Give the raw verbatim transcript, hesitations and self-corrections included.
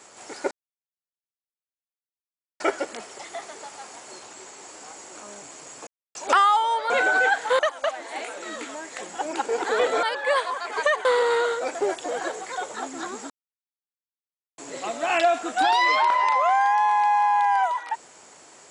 All right, Uncle Tony.